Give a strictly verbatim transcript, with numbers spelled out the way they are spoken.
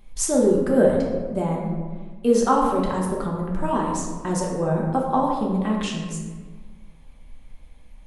Absolute good, then, is offered as the common prize, as it were, of all human actions.